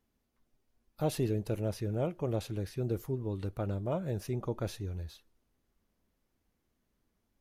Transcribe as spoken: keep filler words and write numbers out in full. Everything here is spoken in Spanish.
Ha sido internacional con la Selección de fútbol de Panamá en cinco ocasiones.